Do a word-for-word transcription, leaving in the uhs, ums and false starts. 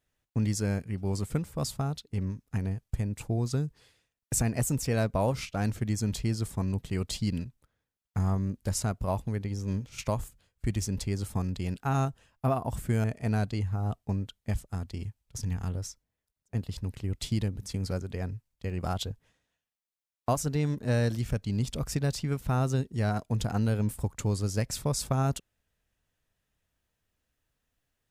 Und diese Ribose fünf Phosphat, eben eine Pentose, ist ein essentieller Baustein für die Synthese von Nukleotiden. Ähm, deshalb brauchen wir diesen Stoff für die Synthese von D N A, aber auch für N A D H und F A D. Das sind ja alles endlich Nukleotide bzw. deren Derivate. Außerdem äh, liefert die nicht-oxidative Phase ja unter anderem Fructose sechs Phosphat